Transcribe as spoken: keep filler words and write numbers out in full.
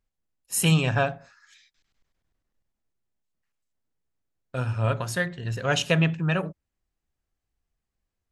Sim, aham. Aham, com certeza. Eu acho que a minha primeira.